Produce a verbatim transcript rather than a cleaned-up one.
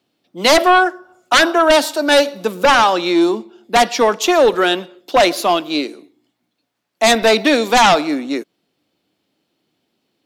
Never underestimate the value that your children place on you. And they do value you.